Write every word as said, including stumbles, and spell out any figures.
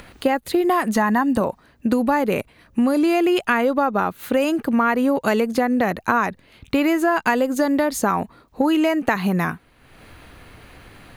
ᱠᱮᱛᱷᱨᱤᱱᱟᱜ ᱡᱟᱱᱟᱢ ᱫᱚ ᱫᱩᱵᱟᱭ ᱨᱮ ᱢᱟᱞᱭᱟᱞᱤ ᱟᱭᱳᱼᱵᱟᱵᱟ ᱯᱷᱨᱮᱱᱠ ᱢᱟᱨᱤᱭᱚ ᱟᱞᱮᱠᱡᱟᱱᱰᱟᱨ ᱟᱨ ᱴᱮᱨᱮᱥᱟ ᱟᱞᱮᱠᱡᱟᱱᱰᱟᱨ ᱥᱟᱣ ᱦᱩᱭ ᱞᱮᱱ ᱛᱟᱦᱮᱱᱟ ᱾